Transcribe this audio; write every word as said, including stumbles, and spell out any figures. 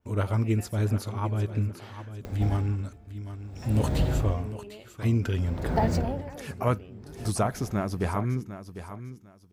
oder Herangehensweisen zu arbeiten, wie man, wie man noch tiefer, noch tiefer eindringen kann. Aber du sagst es, ne? Also wir haben, also wir haben